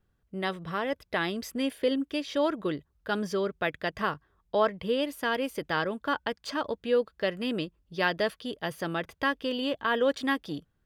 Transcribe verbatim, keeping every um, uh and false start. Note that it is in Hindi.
नवभारत टाइम्स ने फ़िल्म के शोरगुल, कमज़ोर पटकथा और ढेर सारे सितारों का अच्छा उपयोग करने में यादव की असमर्थता के लिए आलोचना की।